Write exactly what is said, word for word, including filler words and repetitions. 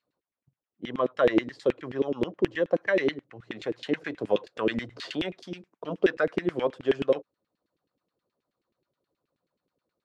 e matar ele, só que o vilão não podia atacar ele, porque ele já tinha feito o voto. Então ele tinha que completar aquele voto de ajudar o